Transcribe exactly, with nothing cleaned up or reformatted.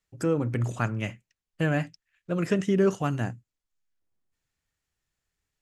เกอร์มันเป็นควันไงใช่ไหมแล้วมันเคลื่อนที่ด้วยควันอ่ะ